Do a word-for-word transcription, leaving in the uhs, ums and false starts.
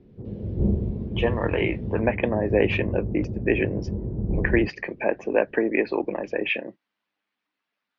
Generally, the mechanization of these divisions increased compared to their previous organization.